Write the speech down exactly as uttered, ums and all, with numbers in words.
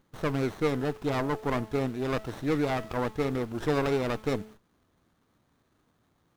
samayseen dadkii aad la kulanteen iyo la tashiyadii aad qabateen ee bulshada la yeelateen